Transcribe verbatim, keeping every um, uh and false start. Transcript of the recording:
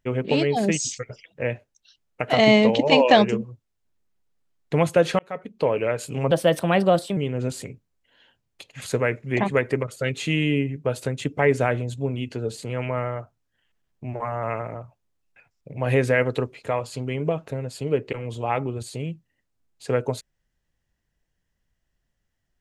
Eu recomendo você ir Minas? pra, é, pra É, o que tem tanto? Capitólio. Tem uma cidade chamada Capitólio, é uma das cidades que eu mais gosto de Minas, assim. Que você vai ver que Cap- vai ter bastante, bastante paisagens bonitas, assim, é uma, uma, uma reserva tropical, assim, bem bacana, assim, vai ter uns lagos, assim, você vai conseguir